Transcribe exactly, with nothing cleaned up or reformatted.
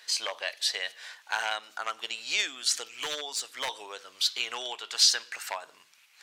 It's log x here, um, and I'm going to use the laws of logarithms in order to simplify them.